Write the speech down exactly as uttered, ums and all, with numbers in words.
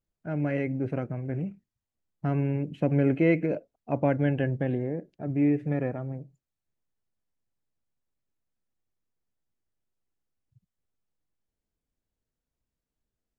अ, मैं एक दूसरा कंपनी। हम सब मिलके एक अपार्टमेंट रेंट पे लिए, अभी इसमें रह रहा मैं।